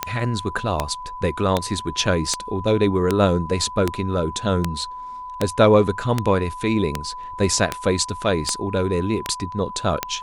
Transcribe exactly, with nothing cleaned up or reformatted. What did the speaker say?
Hands were clasped, their glances were chaste. Although they were alone, they spoke in low tones. As though overcome by their feelings, they sat face to face, although their lips did not touch.